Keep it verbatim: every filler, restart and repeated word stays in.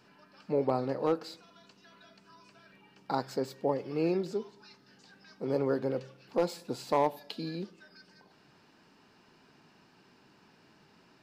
mobile networks, access point names, and then we're going to press the soft key